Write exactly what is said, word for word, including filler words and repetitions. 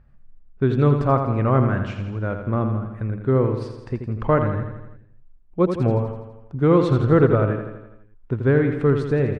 There's no talking in our mansion without Mama and the girls taking part in it. What's more, the girls had heard about it the very first day.